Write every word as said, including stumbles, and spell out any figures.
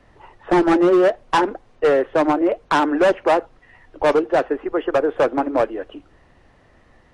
سامانه ام سامانه املاک باید قابل دسترسی باشه برای سازمان مالیاتی.